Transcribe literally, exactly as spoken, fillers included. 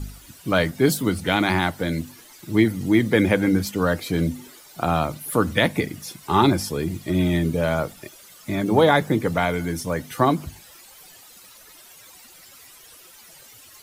Like, this was going to happen. We've we've been heading this direction uh, for decades, honestly. And uh, and the way I think about it is like Trump.